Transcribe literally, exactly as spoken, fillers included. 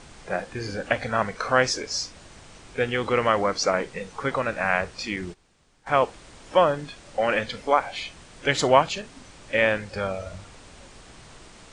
that this is an economic crisis, then you'll go to my website and click on an ad to help fund OnEnterFlash. Thanks for watching, and uh,